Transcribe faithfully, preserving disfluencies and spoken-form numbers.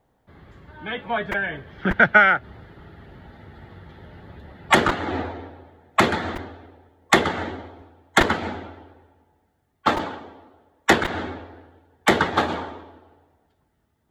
Make my day.